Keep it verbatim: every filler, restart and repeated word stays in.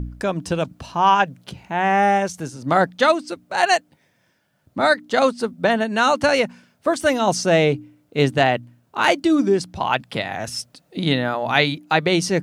Welcome to the podcast. This is Mark Joseph Bennett. Mark Joseph Bennett. Now, I'll tell you, first thing I'll say is that I do this podcast, you know, I, I basically